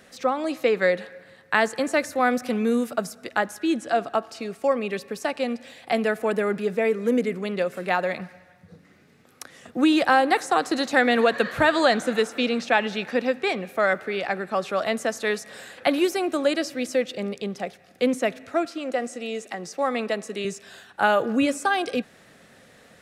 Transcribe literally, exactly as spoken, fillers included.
strongly favored, as insect swarms can move of sp at speeds of up to four meters per second, and therefore there would be a very limited window for gathering. We uh, next sought to determine what the prevalence of this feeding strategy could have been for our pre-agricultural ancestors, and using the latest research in insect, insect protein densities and swarming densities, uh, we assigned a